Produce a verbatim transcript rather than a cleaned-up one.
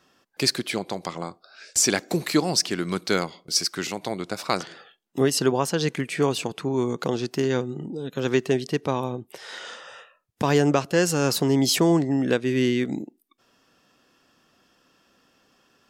Qu'est-ce que tu entends par là ? C'est la concurrence qui est le moteur, c'est ce que j'entends de ta phrase. Oui, c'est le brassage des cultures, surtout quand j'étais, quand j'avais été invité par, par Yann Barthès à son émission, il avait